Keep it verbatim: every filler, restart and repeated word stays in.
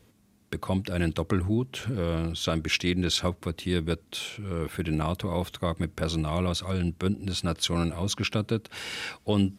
bekommt einen Doppelhut. Sein bestehendes Hauptquartier wird für den NATO-Auftrag mit Personal aus allen Bündnisnationen ausgestattet. Und